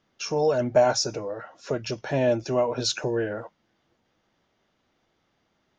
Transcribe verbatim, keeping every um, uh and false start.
cultural ambassador for Japan throughout his career.